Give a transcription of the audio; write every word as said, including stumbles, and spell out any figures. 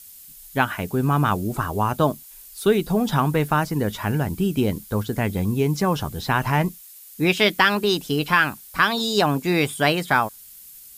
让海龟妈妈无法挖洞，所以通常被发现的产卵地点都是在人烟较少的沙滩。于是当地提倡糖衣泳具随手，